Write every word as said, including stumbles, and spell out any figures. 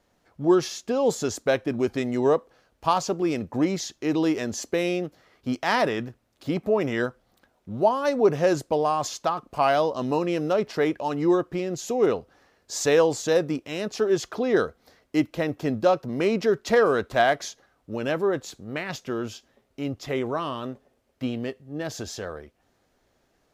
were still suspected within Europe, possibly in Greece, Italy, and Spain. He added, key point here, why would Hezbollah stockpile ammonium nitrate on European soil? Sales said the answer is clear. It can conduct major terror attacks whenever its masters in Tehran deem it necessary.